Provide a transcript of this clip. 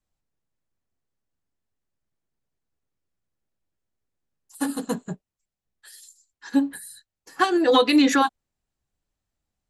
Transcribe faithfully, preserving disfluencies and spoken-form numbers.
他，我跟你说，